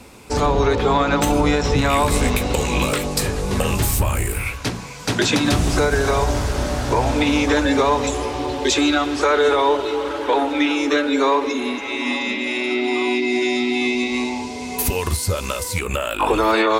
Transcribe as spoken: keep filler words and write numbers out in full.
Kavur جوان موی سیاه on fire بشینم سر راه با امید نگاهی بشینم سر راه با امید نگاهی Fuerza Nacional خدایا